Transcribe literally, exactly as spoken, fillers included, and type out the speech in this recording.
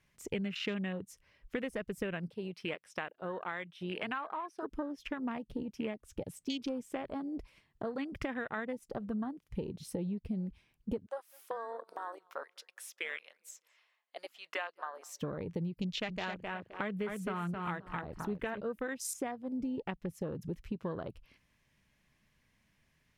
in the show notes for this episode on K U T X dot org. And I'll also post her My K U T X Guest D J set and a link to her Artist of the Month page so you can get the full Molly Burch experience. And if you dug Molly's story, then you can check, check out, out our This, our Song, This Song archives. archives. We've got over seventy episodes with people like